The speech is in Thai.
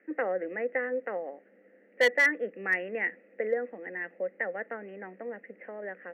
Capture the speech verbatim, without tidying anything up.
ต่อหรือไม่จ้างต่อจะจ้างอีกไหมเนี่ยเป็นเรื่องของอนาคตแต่ว่าตอนนี้น้องต้องรับผิดชอบแล้วค่ะ